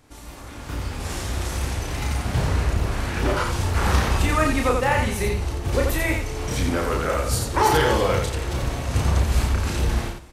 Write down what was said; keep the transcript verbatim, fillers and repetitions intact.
She wouldn't give up that easy, would she? She never does. Stay alert.